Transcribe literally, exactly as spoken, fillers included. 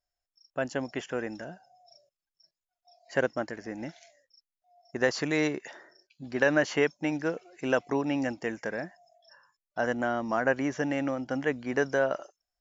ಪಂಚಮುಖಿ ಸ್ಟೋರಿಂದ ಶರತ್ ಮಾತಾಡ್ತಿದ್ದೀನಿ. ಇದು ಆ್ಯಕ್ಚುಲಿ ಗಿಡನ ಶೇಪ್ನಿಂಗ್ ಇಲ್ಲ ಪ್ರೂನಿಂಗ್ ಅಂತ ಹೇಳ್ತಾರೆ. ಅದನ್ನು ಮಾಡೋ ರೀಸನ್ ಏನು ಅಂತಂದರೆ ಗಿಡದ